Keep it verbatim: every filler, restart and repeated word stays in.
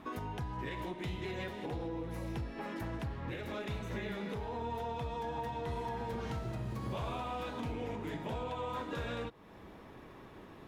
de copii de nepoți, de părinți străintori, va Duhului Vodă.